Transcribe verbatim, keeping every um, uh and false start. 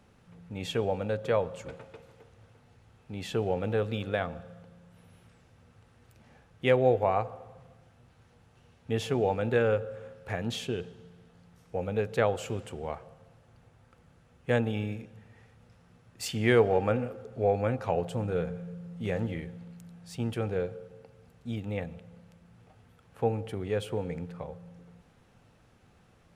你是我们的救主，你是我们的力量。耶和华，你是我们的磐石，我们的救赎主啊！愿你喜悦我们我们口中的言语，心中的意念，奉主耶稣名头。